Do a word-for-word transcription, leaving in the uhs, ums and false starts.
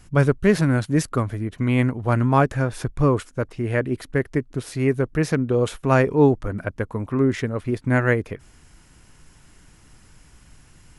By the prisoner's discomfort it mean one might have supposed that he had expected to see the prison doors fly open at the conclusion of his narrative.